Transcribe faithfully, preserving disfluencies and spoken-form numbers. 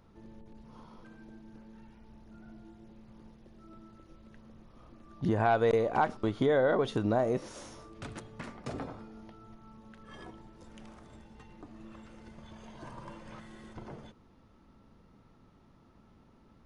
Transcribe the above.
You have a axe over here, which is nice.